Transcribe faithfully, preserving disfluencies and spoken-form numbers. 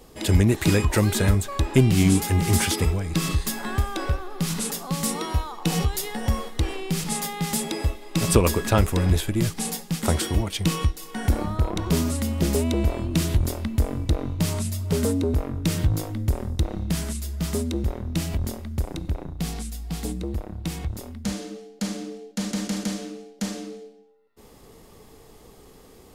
to manipulate drum sounds in new and interesting ways. That's all I've got time for in this video. Thanks for watching.